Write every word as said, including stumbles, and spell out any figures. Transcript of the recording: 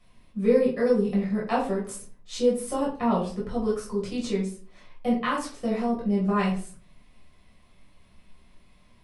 Very early in her efforts, she had sought out the public school teachers and asked their help and advice.